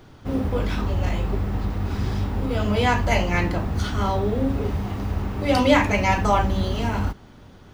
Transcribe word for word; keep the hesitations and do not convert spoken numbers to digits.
กูควรทำไงกูกูยังไม่อยากแต่งงานกับเขากูยังไม่อยากแต่งงานตอนนี้อ่ะ